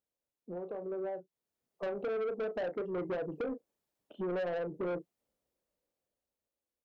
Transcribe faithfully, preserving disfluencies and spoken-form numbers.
वो तो हम लोग यार हम तो पूरा पैकेट लेके आते थे कि आराम से